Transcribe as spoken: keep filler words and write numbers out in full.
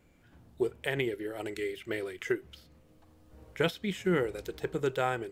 with any of your unengaged melee troops. Just be sure that the tip of the diamond